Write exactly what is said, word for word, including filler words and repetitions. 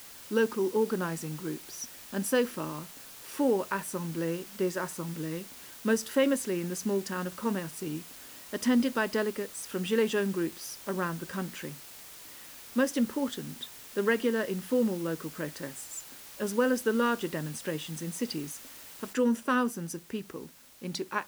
local organising groups, and so far, four Assemblées des Assemblées, most famously in the small town of Commercy, attended by delegates from Gilets jaunes groups around the country. Most important, the regular informal local protests, as well as the larger demonstrations in cities, have drawn thousands of people into active